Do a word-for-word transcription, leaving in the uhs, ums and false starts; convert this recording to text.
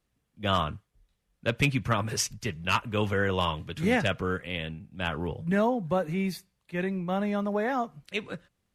gone. That pinky promise did not go very long between yeah. Tepper and Matt Rule. No, but he's getting money on the way out. It,